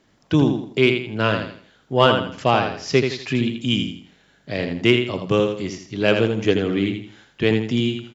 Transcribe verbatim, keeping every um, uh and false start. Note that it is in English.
two eight nine one five six three E and date of birth is eleventh January twenty